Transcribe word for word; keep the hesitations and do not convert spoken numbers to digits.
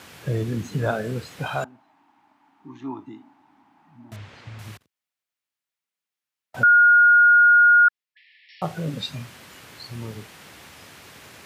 فهي الامتناع واستحالة وجود آخر المشروع.